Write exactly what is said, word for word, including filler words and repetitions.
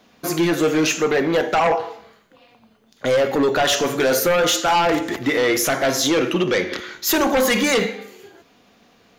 conseguir resolver os probleminha e tal, é, colocar as configurações, tá, e, e sacar esse dinheiro, tudo bem. Se não conseguir,